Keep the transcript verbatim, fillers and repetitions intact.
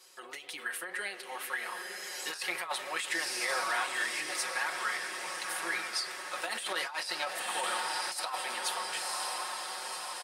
for leaky refrigerant or freon. This can cause moisture in the air around your unit's evaporator to freeze, eventually icing up the coil, stopping its function.